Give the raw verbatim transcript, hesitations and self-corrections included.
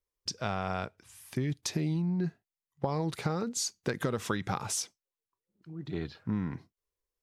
uh, thirteen wild cards that got a free pass. We did. Mm.